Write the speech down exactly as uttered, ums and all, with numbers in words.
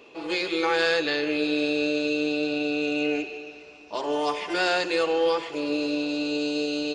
رب العالمين الرحمن الرحيم